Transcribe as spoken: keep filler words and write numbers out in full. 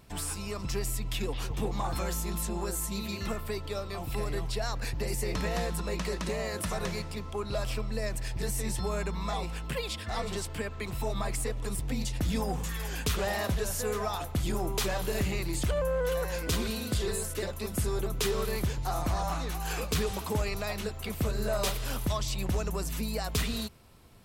You see I'm dressed to kill, put my verse into a C V. Perfect youngin' for the job. They say bands make a dance, para get pull out some lands. This is word of mouth. Preach, I'm just prepping for my acceptance speech. You grab the Ciroc, you grab the Henny. We just stepped into the building. Uh-huh. Bill McCoy and I ain't looking for love. All she wanted was V I P.